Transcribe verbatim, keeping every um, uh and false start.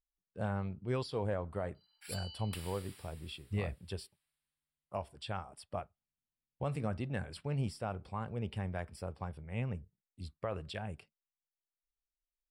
um, we all saw how great uh, Tom Trbojevic played this year. Yeah. Like, just off the charts. But one thing I did notice, when he started playing, when he came back and started playing for Manly, his brother Jake,